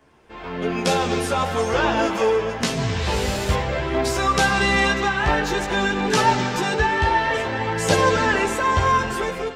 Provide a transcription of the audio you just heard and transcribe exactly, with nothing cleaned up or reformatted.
And diamonds are forever. So many adventures couldn't happen today. So many songs with